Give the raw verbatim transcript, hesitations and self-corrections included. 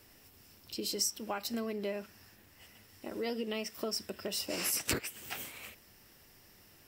She's just watching the window. Got a real good, nice close-up of Chris' face.